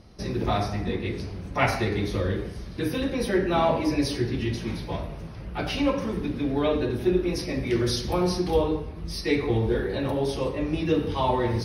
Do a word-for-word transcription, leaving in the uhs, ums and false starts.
In the past decades, past decade, sorry, the Philippines right now is in a strategic sweet spot. Aquino proved to the world that the Philippines can be a responsible stakeholder and also a middle power in